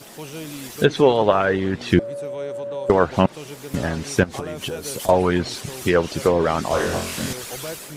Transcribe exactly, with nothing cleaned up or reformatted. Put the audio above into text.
This will allow you to your home and simply just always be able to go around all your homes.